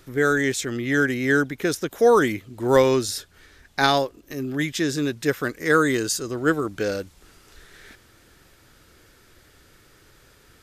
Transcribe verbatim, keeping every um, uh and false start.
varies from year to year because the quarry grows out and reaches into different areas of the riverbed.